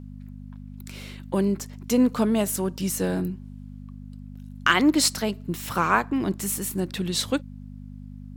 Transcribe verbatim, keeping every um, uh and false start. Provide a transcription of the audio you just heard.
Und dann kommen ja so diese angestrengten Fragen und das ist natürlich rück